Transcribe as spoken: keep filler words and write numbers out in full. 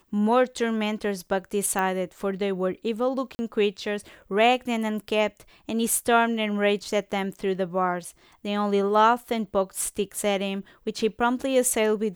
more tormentors, Buck decided, for they were evil-looking creatures, ragged and unkempt, and he stormed and raged at them through the bars. They only laughed and poked sticks at him, which he promptly assailed with